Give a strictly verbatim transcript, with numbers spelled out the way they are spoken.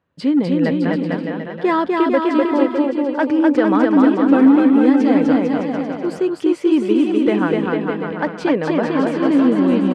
مجھے نہیں لگتا کہ آپ کے بچے کو اگلی جماعت میں پڑھنے دیا جائے گا۔ اسے کسی بھی امتحان میں اچھے نمبر حاصل نہیں ہوئے ہیں۔